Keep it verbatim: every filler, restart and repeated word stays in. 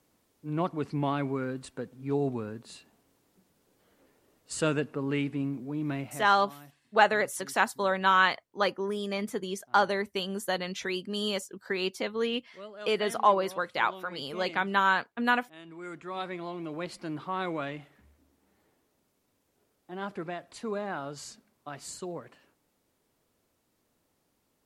not with my words, but your words, so that believing we may have self, life. Whether it's successful or not, like lean into these other things that intrigue me as creatively. Well, it has always worked out for me. Weekend, like I'm not, I'm not a. And we were driving along the Western Highway, and after about two hours, I saw it.